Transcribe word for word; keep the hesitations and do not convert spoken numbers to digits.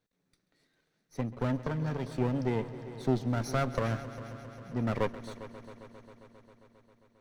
Se encuentra en la región de Souss-Messafra de Marruecos.